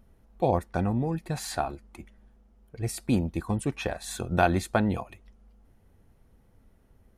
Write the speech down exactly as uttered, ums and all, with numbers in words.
Portano molti assalti, respinti con successo dagli spagnoli.